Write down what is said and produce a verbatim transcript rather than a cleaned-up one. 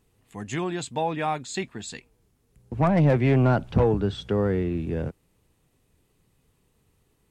for Julius Bolyag's secrecy. Why have you not told this story uh